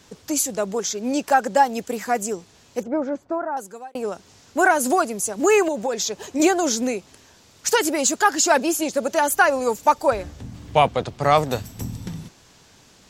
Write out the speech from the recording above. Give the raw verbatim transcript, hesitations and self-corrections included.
Ты сюда больше никогда не приходил. Я тебе уже сто раз говорила. Мы разводимся, мы ему больше не нужны. Что тебе еще, как еще объяснить, чтобы ты оставил его в покое? Пап, это правда?